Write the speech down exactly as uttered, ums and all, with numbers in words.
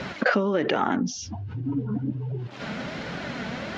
Coledons.